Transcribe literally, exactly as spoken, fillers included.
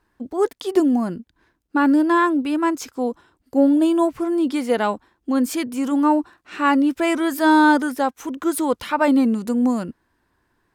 जोबोद गिदोंमोन, मानोना आं बे मानसिखौ गंनै न'फोरनि गेजेराव मोनसे दिरुंआव हानिफ्राय रोजा रोजा फुट गोजौआव थाबायनाय नुदोंमोन।